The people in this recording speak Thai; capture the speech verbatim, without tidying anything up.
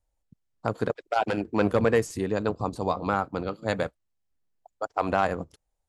ครับคือถ้าเป็นบ้านมันมันก็ไม่ได้ซีเรียสเรื่องความสว่างมากมันก็แค่แบบก็ทำได้ครับ